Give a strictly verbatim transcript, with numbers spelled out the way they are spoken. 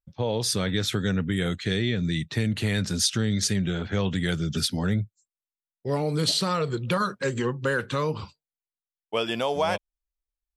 pulse, so I guess we're going to be okay. And the tin cans and string seem to have held together this morning. We're on this side of the dirt, Egberto. Well, you know what?